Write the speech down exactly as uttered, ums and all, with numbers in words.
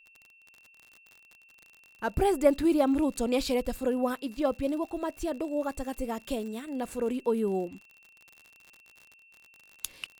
President William Ruto ni acerete bururi wa Ethiopia niguo kumatia ndugu gatagati ga Kenya na bururi uyu.